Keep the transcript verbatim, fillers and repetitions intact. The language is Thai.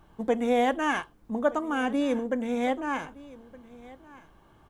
มึงเป็นเฮดน่ะมึงก็ต้องมาดิมึงเป็นเฮดน่ะ